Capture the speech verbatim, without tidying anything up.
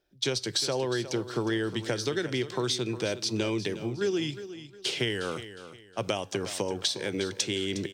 just accelerate their career because they're going to be a person that's known to really care about their folks and their team.